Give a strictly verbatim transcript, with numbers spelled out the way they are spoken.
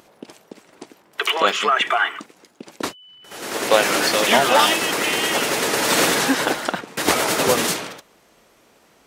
Deploying flashbang. Deploying myself.